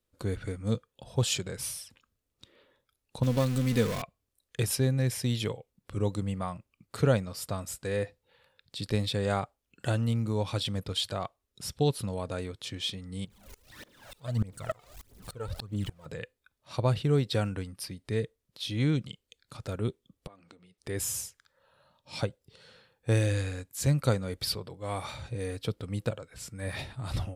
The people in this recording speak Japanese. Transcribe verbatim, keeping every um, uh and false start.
エフエム ホッシュです。この番組では エスエヌエス 以上ブログ未満くらいのスタンスで自転車やランニングをはじめとしたスポーツの話題を中心にアニメからクラフトビールまで幅広いジャンルについて自由に語る番組です。はい、えー、前回のエピソードが、えー、ちょっと見たらですね、あの